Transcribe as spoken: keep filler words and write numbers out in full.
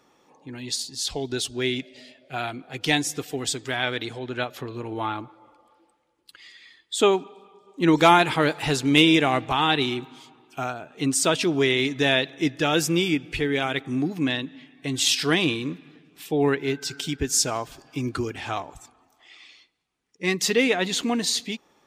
You know, you just hold this weight um, against the force of gravity, hold it up for a little while. So, you know, God has made our body uh, in such a way that it does need periodic movement and strain for it to keep itself in good health. And today I just want to speak